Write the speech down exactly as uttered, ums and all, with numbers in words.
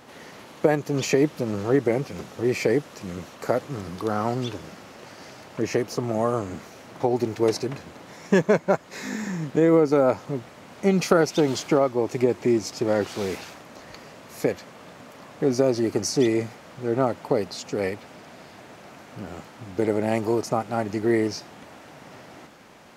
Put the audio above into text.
bent and shaped and rebent and reshaped and cut and ground and reshaped some more and pulled and twisted. It was a interesting struggle to get these to actually fit, because as you can see, they're not quite straight. You know, a bit of an angle, it's not ninety degrees.